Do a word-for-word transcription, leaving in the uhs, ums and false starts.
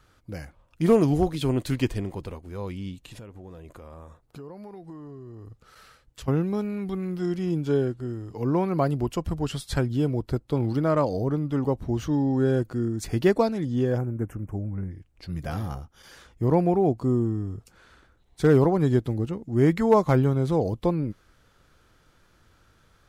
네. 이런 의혹이 저는 들게 되는 거더라고요. 이 기사를 보고 나니까. 여러모로 그 젊은 분들이 이제 그 언론을 많이 못 접해 보셔서 잘 이해 못했던 우리나라 어른들과 보수의 그 세계관을 이해하는데 좀 도움을 줍니다. 여러모로 그 제가 여러 번 얘기했던 거죠. 외교와 관련해서 어떤